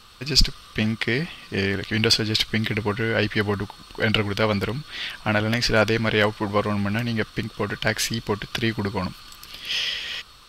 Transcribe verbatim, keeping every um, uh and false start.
just pink like Windows just pink to போட்டு I P போட்டு enter கொடுத்தா வந்துரும். ஆனா Linux ல அதே மாதிரி அவுட்புட் வரணும்னா நீங்க pink போட்டு tag C போட்டு three கொடுக்கணும்.